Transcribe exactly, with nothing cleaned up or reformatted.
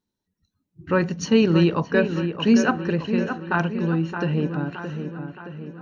Roedd y teulu o Guthrie ap Gruffydd, Arglwydd Deheubarth.